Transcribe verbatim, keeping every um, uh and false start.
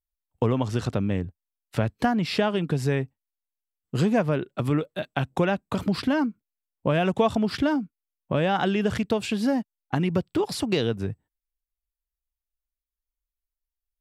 או לא מחזיר לך את המייל. ואתה נשאר עם כזה, רגע, אבל, אבל הכל היה כל כך מושלם. הוא היה לקוח המושלם. הוא היה הליד הכי טוב שזה. אני בטוח סוגר את זה.